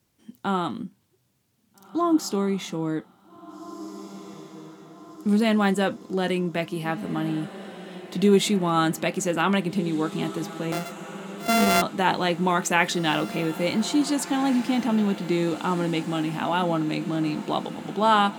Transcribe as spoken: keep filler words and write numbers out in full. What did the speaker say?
Um, long story short, Roseanne winds up letting Becky have the money to do what she wants. Becky says, I'm going to continue working at this place. Out that, like, Mark's actually not okay with it. And she's just kind of like, you can't tell me what to do. I'm going to make money how I want to make money. Blah, blah, blah, blah, blah.